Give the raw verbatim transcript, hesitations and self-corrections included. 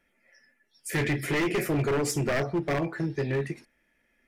Für die Pflege von großen Datenbanken benötigt